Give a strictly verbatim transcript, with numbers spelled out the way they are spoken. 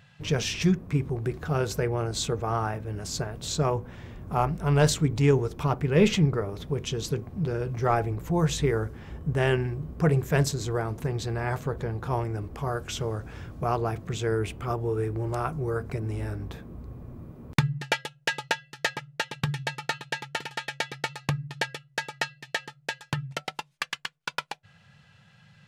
just shoot people because they want to survive, in a sense. So um, unless we deal with population growth, which is the, the driving force here, then putting fences around things in Africa and calling them parks or wildlife preserves probably will not work in the end.